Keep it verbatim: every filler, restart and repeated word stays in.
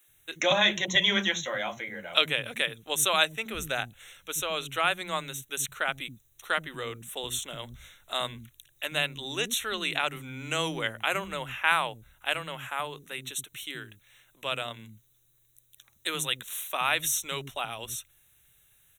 Go ahead, continue with your story. I'll figure it out. Okay, okay. Well, so I think it was that. But so I was driving on this, this crappy crappy road full of snow, um, and then literally out of nowhere, I don't know how, I don't know how they just appeared, but um, it was like five snow plows